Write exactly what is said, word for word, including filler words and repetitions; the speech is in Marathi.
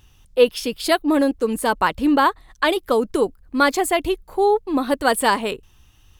एक शिक्षक म्हणून तुमचा पाठिंबा आणि कौतुक माझ्यासाठी खूप महत्त्वाचं आहे.